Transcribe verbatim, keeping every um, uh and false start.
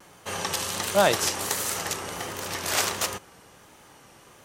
Right.